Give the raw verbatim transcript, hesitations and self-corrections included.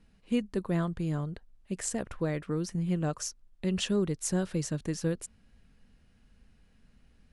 hid the ground beyond, except where it rose in hillocks and showed its surface of deserts.